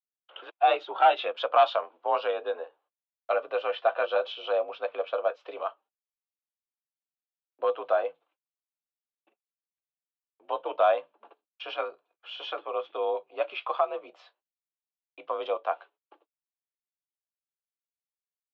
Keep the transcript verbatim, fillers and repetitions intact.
Ej, słuchajcie, przepraszam, Boże jedyny. Ale wydarzyła się taka rzecz, że ja muszę na chwilę przerwać streama. Bo tutaj... Bo tutaj przyszedł, przyszedł po prostu jakiś kochany widz. I powiedział tak.